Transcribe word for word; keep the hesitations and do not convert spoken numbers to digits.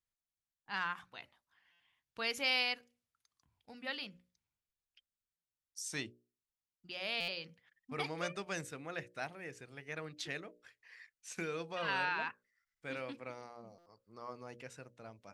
Ah, bueno. Puede ser un violín. Sí. Bien. Por un momento pensé en molestarle y decirle que era un chelo, solo para joderla, Ah. pero, pero no, no hay que hacer trampa.